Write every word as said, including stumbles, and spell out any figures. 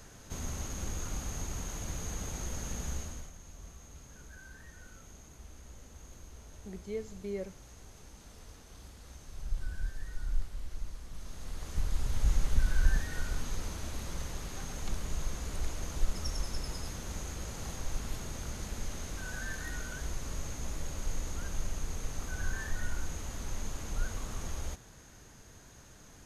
Где Сбер?